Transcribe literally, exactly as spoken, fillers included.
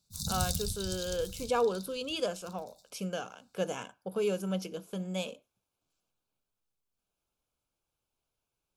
呃，就是聚焦我的注意力的时候听的歌单，我会有这么几个分类。